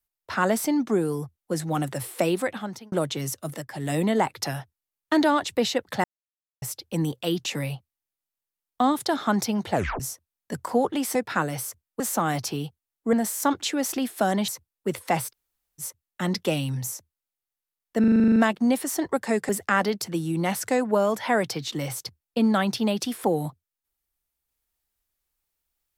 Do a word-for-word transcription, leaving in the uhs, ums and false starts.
Palace in Brühl was one of the favourite hunting lodges of the Cologne Elector and Archbishop Clemens in the Atrium. After hunting pleasures, the courtly so palace society ran a sumptuously furnished with festivities and games. The magnificent Rococo was added to the UNESCO World Heritage List in nineteen eighty-four